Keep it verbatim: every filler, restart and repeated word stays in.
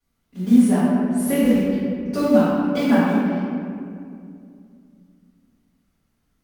Lisa, Cédric, Thomas et Marie